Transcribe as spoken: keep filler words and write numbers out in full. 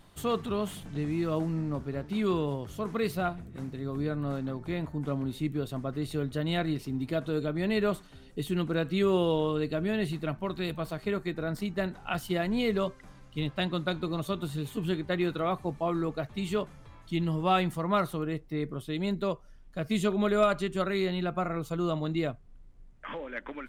Nosotros, debido a un operativo sorpresa entre el gobierno de Neuquén junto al municipio de San Patricio del Chañar y el sindicato de camioneros, es un operativo de camiones y transporte de pasajeros que transitan hacia Añelo. Quien está en contacto con nosotros es el subsecretario de Trabajo, Pablo Castillo, quien nos va a informar sobre este procedimiento. Castillo, ¿cómo le va? Checho Arregui y Daniela Parra los saludan, buen día. Hola, ¿cómo le